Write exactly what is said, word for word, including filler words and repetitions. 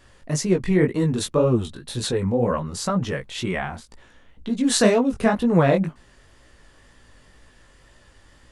As he appeared indisposed to say more on the subject, she asked, "Did you sail with Captain Wegg?"